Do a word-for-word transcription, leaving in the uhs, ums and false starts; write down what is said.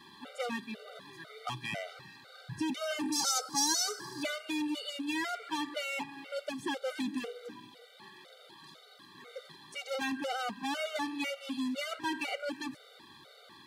Jawa Timur. Oke. Judul lagu apa yang nyanyiinnya pakai nutup satu hidung? Judul lagu apa yang nyanyiinnya pakai nutup